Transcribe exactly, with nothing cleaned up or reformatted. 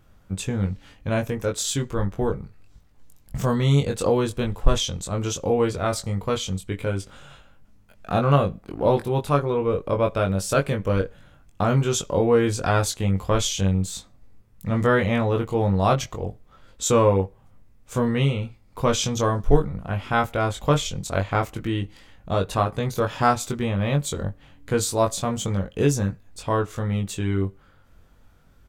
in tune. And I think that's super important. For me, it's always been questions. I'm just always asking questions because, I don't know, well, we'll talk a little bit about that in a second, but I'm just always asking questions, and I'm very analytical and logical. So for me, questions are important. I have to ask questions. I have to be uh, taught things. There has to be an answer, because lots of times when there isn't, it's hard for me to